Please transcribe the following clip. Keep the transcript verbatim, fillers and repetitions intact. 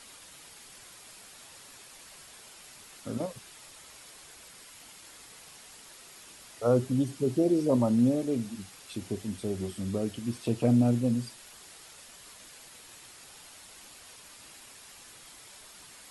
Öyle mi? Belki biz çekeriz ama niye öyle bir şirketim söylüyorsun? Belki biz çekenlerdeniz.